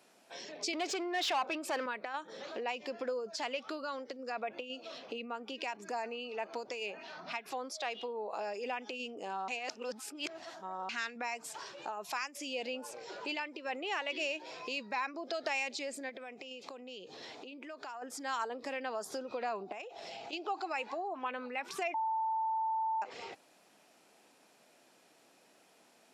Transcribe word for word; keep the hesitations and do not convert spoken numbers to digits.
చిన్న చిన్న షాపింగ్స్ అనమాట. లైక్ ఇప్పుడు చలి ఎక్కువగా ఉంటుంది కాబట్టి ఈ మంకీ క్యాప్స్ కానీ లేకపోతే హెడ్ ఫోన్స్ టైపు ఇలాంటి hair gloves, hand bags, fancy ear rings ఇలాంటివన్నీ, అలాగే ఈ బ్యాంబూతో తయారు చేసినటువంటి కొన్ని ఇంట్లో కావాల్సిన అలంకరణ వస్తువులు కూడా ఉంటాయి. ఇంకొక వైపు మనం లెఫ్ట్ సైడ్